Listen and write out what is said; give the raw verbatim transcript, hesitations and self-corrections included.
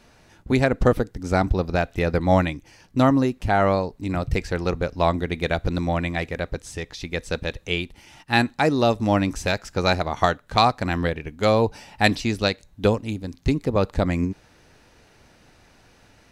We had a perfect example of that the other morning. Normally, Carol, you know, takes her a little bit longer to get up in the morning. I get up at six. She gets up at eight. And I love morning sex because I have a hard cock and I'm ready to go. And she's like, don't even think about coming.